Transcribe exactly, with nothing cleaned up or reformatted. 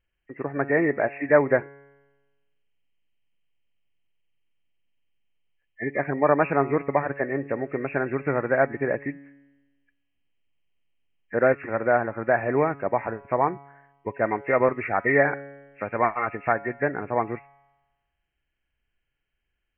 تروح مكان يبقى في ده وده. يعني اخر مره مثلا زرت بحر كان امتى؟ ممكن مثلا زرت الغردقه قبل كده اكيد. ايه رايك في الغردقه؟ الغردقه حلوه كبحر طبعا وكمنطقه برضو شعبيه، فطبعا هتنفعك جدا. انا طبعا زرت